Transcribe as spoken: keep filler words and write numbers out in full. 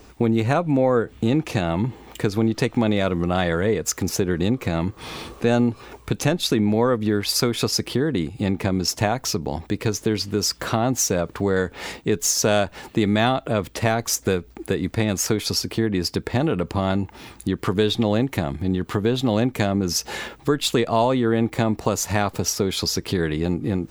When you have more income, because when you take money out of an I R A, it's considered income, then potentially more of your Social Security income is taxable, because there's this concept where it's uh, the amount of tax that, that you pay on Social Security is dependent upon your provisional income. And your provisional income is virtually all your income plus half of Social Security. And, and